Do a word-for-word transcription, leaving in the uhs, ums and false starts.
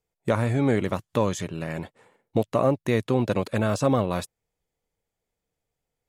ja he hymyilivät toisilleen, mutta Antti ei tuntenut enää samanlaista